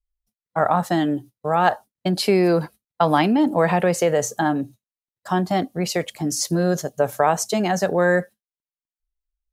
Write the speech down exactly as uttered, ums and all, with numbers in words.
are often brought into alignment, or how do I say this? Um, content research can smooth the frosting, as it were,